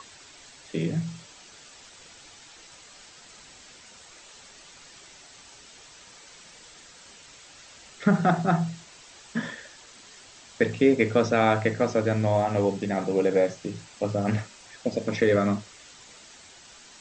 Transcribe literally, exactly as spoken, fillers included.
Sì. Perché? Che cosa, che cosa ti hanno, hanno combinato quelle pesti? Cosa, cosa facevano?